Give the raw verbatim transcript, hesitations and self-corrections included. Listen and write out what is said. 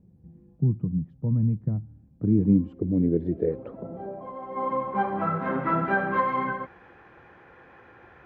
kulturnih spomenika pri Rimskom univerzitetu.